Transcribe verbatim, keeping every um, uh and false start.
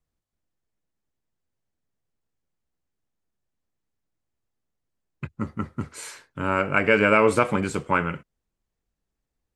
Uh, I guess yeah, that was definitely a disappointment.